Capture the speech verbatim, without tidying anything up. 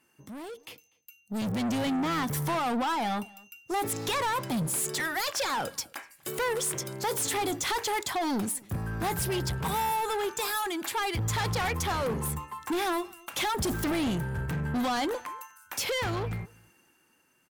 Break? We've been doing math for a while. Let's get up and stretch out. First, let's try to touch our toes. Let's reach all the way down and try to touch our toes. Now, count to three. One, two,